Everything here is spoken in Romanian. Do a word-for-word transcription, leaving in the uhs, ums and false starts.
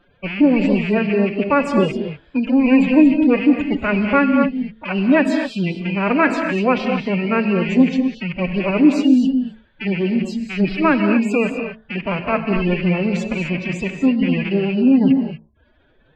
A douăzeci de ani de ocupație, într-un război pierdut cu talibanii, aliați și înarmați de washingtonenii ojuți împotriva Rusiei, deveniți dușmani însă după atacurile din unsprezece septembrie două mii unu.